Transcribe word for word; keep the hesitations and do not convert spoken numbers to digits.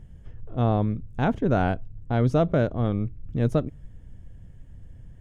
Um, after that, I was up at, um, yeah, it's up